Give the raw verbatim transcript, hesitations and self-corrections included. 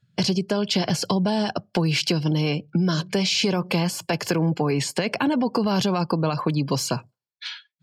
Ředitel ČSOB pojišťovny, máte široké spektrum pojistek, anebo kovářová kobyla chodí bosa?